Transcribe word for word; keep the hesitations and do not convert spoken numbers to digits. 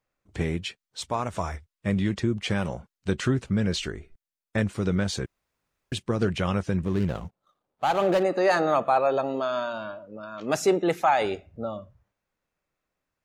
page, Spotify, and YouTube channel, The Truth Ministry. And for the message, here's Brother Jonathan Valino. Parang ganito yan, no? Para lang ma, ma, ma-simplify, no?